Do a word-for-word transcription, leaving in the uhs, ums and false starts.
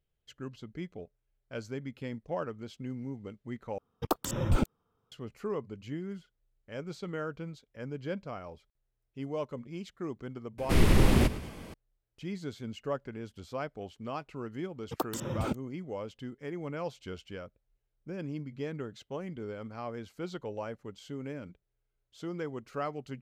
groups of people as they became part of this new movement we call. This was true of the Jews and the Samaritans and the Gentiles. He welcomed each group into the body of Christ. Jesus instructed his disciples not to reveal this truth about who he was to anyone else just yet. Then he began to explain to them how his physical life would soon end. Soon they would travel to